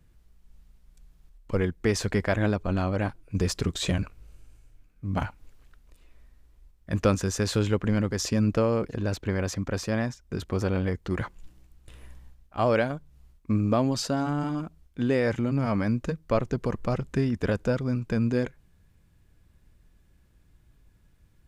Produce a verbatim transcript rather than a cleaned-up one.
por el peso que carga la palabra destrucción. Va. Entonces eso es lo primero que siento, las primeras impresiones después de la lectura. Ahora vamos a leerlo nuevamente, parte por parte, y tratar de entender